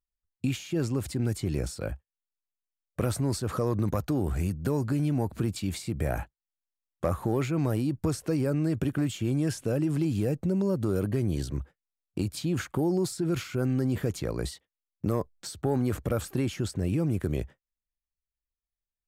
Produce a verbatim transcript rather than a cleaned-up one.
исчезла в темноте леса. Проснулся в холодном поту и долго не мог прийти в себя. Похоже, мои постоянные приключения стали влиять на молодой организм. Идти в школу совершенно не хотелось. Но, вспомнив про встречу с наемниками,